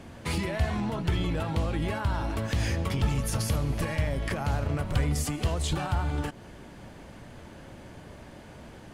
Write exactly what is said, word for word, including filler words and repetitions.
Je modrina morja, klical sem te, kar naprej si odšla.